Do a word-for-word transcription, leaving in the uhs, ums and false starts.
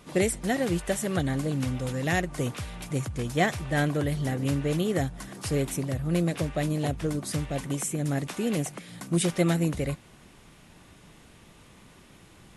Press, la revista semanal del mundo del arte. Desde ya, dándoles la bienvenida. Soy Exilda Arjona y me acompaña en la producción Patricia Martínez. Muchos temas de interés